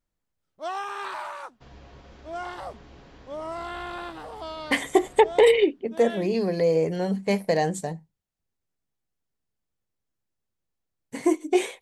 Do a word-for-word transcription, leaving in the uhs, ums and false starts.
Qué terrible, no nos queda esperanza.